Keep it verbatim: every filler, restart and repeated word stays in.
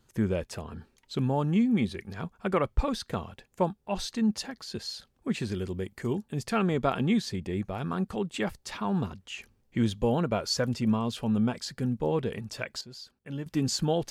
through their time. Some more new music now. I got a postcard from Austin, Texas, which is a little bit cool, and it's telling me about a new C D by a man called Jeff Talmadge. He was born about seventy miles from the Mexican border in Texas and lived in small